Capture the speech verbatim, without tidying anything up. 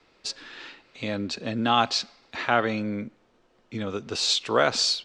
and and not having, you know, the, the stress